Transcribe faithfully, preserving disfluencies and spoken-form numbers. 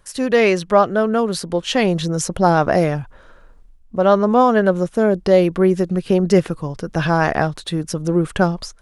Two days brought no noticeable change in the supply of air, but on the morning of the third day breathing became difficult at the high altitudes of the rooftops.